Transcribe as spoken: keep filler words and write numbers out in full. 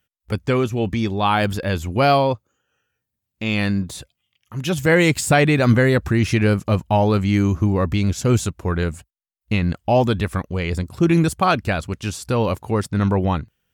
but those will be lives as well. And I'm just very excited. I'm very appreciative of all of you who are being so supportive in all the different ways, including this podcast, which is still, of course, the number one.